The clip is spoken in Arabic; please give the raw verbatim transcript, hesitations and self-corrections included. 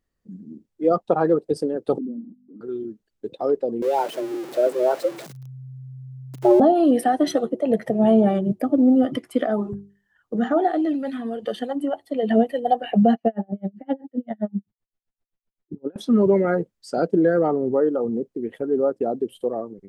ايه اكتر حاجة بتحس ان هي بتاخد وقت؟ هل بتحاولي تعمليها عشان تساعد وقتك؟ والله ساعات الشبكات الاجتماعية يعني بتاخد مني وقت كتير قوي، وبحاول أقلل منها برضه عشان أدي وقت للهوايات اللي أنا بحبها فعلا، يعني في حاجات تانية أهم. ونفس الموضوع معايا، ساعات اللعب على الموبايل او النت بيخلي الوقت يعدي بسرعة